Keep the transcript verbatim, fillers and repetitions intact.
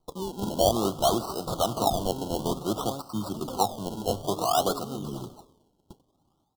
Manuel Weiß unterstand ja auch noch in der Weltwirtschaftskrise betroffenen Frankfurter Arbeiterbewegung.